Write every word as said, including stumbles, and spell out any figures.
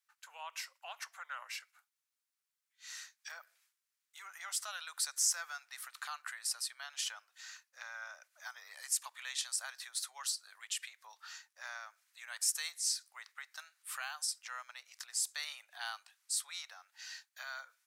towards entrepreneurship. Uh, your, your study looks at seven different countries, as you mentioned, uh, and its population's attitudes towards rich people. Uh, the United States, Great Britain, France, Germany, Italy, Spain, and Sweden. Uh,